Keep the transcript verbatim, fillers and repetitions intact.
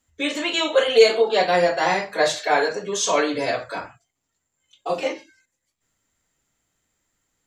पृथ्वी के ऊपरी लेयर को क्या कहा जाता है? क्रस्ट कहा जाता है, जो सॉलिड है आपका। ओके,